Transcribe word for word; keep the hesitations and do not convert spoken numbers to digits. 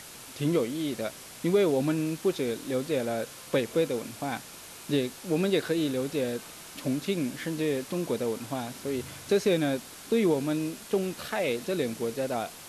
挺有意义的，因为我们不只了解了北碚的文化，也我们也可以了解重庆甚至中国的文化，所以这些呢，对于我们中泰这两个国家的